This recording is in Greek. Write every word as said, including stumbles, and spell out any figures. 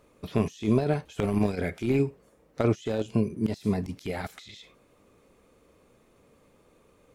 σήμερα στο νομό Ηρακλείου παρουσιάζουν μια σημαντική αύξηση.